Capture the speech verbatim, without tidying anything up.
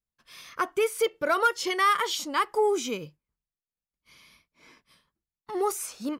A ty jsi promočená až na kůži. Musím